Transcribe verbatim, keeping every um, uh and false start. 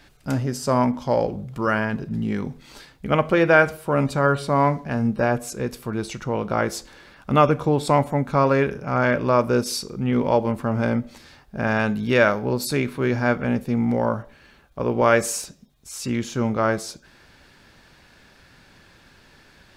and his song called Brand New. You're gonna play that for an entire song, and that's it for this tutorial, guys. Another cool song from Khalid. I love this new album from him. And yeah, we'll see if we have anything more. Otherwise, see you soon, guys.